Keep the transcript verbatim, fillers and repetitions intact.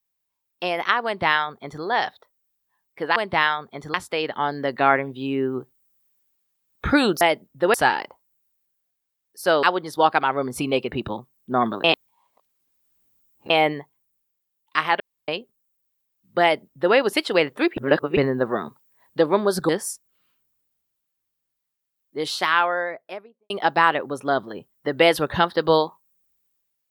And I went down and to the left. Because I went down and to I stayed on the Garden View Prudes at the west side. So I would just walk out my room and see naked people normally. And, and I had a roommate, but the way it was situated, three people would have been in the room. The room was gorgeous. The shower, everything about it was lovely. The beds were comfortable.